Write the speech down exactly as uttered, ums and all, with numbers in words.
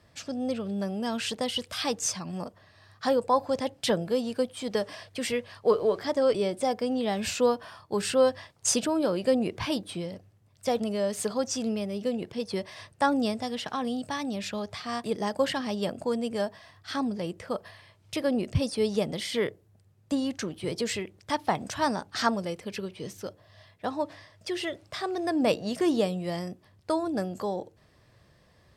出的那种能量实在是太强了。还有包括他整个一个剧的，就是我我开头也在跟依然说，我说其中有一个女配角，在那个死后记里面的一个女配角，当年大概是二零一八年的时候，她也来过上海演过那个哈姆雷特。这个女配角演的是第一主角，就是她反串了哈姆雷特这个角色。然后就是他们的每一个演员都能够